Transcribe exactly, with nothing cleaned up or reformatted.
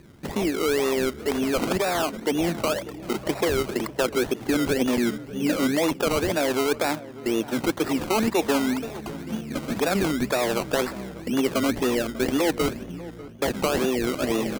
Sí, eh, en la primera comienza el festejo del cuatro de septiembre en el, el Movistar Arena de Bogotá, de concierto sinfónico con grandes invitados, los cuales en esta noche Andrés López, el padre eh,